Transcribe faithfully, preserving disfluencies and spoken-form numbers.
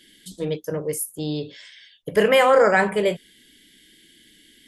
mi mettono questi... E per me horror anche le